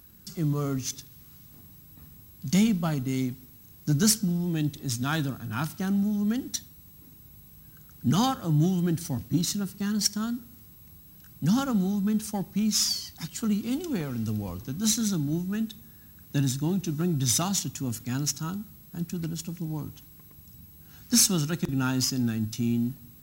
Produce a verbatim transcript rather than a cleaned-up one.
emerged day by day that this movement is neither an Afghan movement, nor a movement for peace in Afghanistan, nor a movement for peace actually anywhere in the world, that this is a movement that is going to bring disaster to Afghanistan and to the rest of the world. This was recognized in nineteen